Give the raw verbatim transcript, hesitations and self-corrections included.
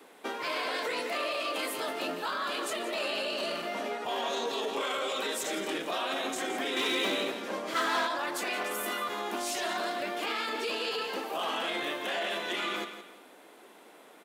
Everything is looking fine to me. All the world is too divine to me. How are tricks, sugar candy, fine and dandy.